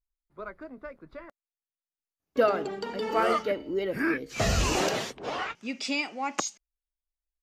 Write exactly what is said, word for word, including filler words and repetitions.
But I couldn't take the chance. Done. I gotta get rid of this. You can't watch